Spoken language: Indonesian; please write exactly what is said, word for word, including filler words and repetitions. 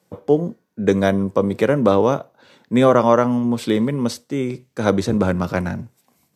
tepung dengan pemikiran bahwa ini orang-orang muslimin mesti kehabisan bahan makanan.